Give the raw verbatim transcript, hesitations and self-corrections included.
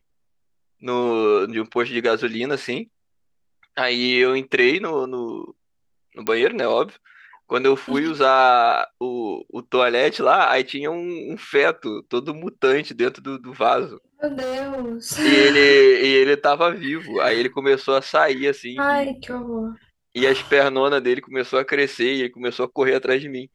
no, de um posto de gasolina, assim. Aí eu entrei no, no, no banheiro, né? Óbvio. Quando eu fui usar o, o toalete lá, aí tinha um, um feto todo mutante dentro do, do vaso. Meu Deus. E ele, e ele tava vivo. Aí ele começou a sair, assim. Ai, que horror. E as pernonas dele começou a crescer e ele começou a correr atrás de mim.